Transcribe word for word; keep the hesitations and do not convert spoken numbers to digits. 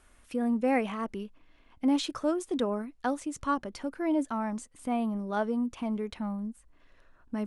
feeling very happy, and as she closed the door, Elsie's papa took her in his arms, saying in loving, tender tones, "My